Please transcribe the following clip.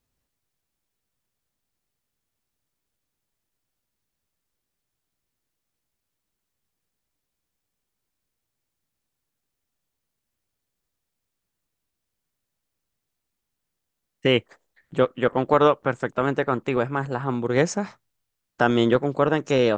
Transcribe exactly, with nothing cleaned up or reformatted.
Sí, yo, yo concuerdo perfectamente contigo. Es más, las hamburguesas, también yo concuerdo en que,